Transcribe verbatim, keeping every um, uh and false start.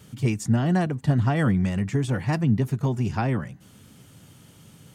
Nine out of ten hiring managers are having difficulty hiring.